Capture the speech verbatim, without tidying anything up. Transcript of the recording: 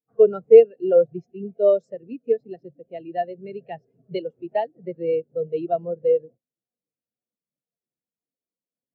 conocer los distintos servicios y las especialidades médicas del hospital, desde donde íbamos de